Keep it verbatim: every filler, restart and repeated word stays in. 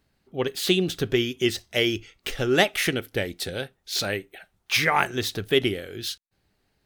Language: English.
what it seems to be is a collection of data, say, giant list of videos,